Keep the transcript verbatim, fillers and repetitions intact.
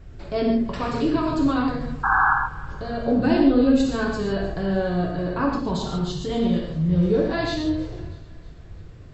En aparte ingangen te maken. Uh, om beide milieustraten uh, uh, aan te passen aan de strenge milieueisen.